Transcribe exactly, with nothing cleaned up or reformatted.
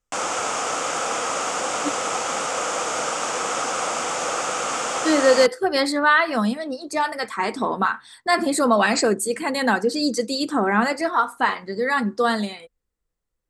对对对，特别是蛙泳，因为你一直要那个抬头嘛。那平时我们玩手机、看电脑就是一直低头，然后它正好反着，就让你锻炼。